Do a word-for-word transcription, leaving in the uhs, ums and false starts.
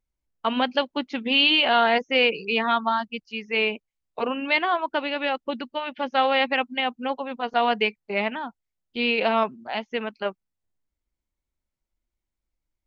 अब मतलब कुछ भी अ, ऐसे यहाँ वहाँ की चीजें, और उनमें ना हम कभी कभी खुद को भी फंसा हुआ या फिर अपने अपनों को भी फंसा हुआ देखते हैं ना, कि अ, ऐसे मतलब।